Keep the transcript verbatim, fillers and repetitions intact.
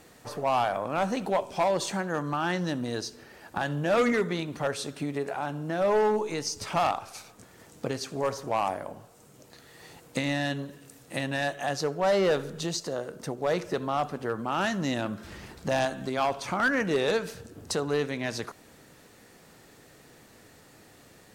while. And I think what Paul is trying to remind them is, I know you're being persecuted. I know it's tough, but it's worthwhile. And and as a way of just to, to wake them up and to remind them that the alternative to living as a